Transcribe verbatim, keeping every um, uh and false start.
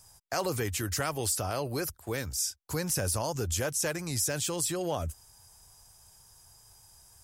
Elevate your travel style with Quince. Quince has all the jet-setting essentials you'll want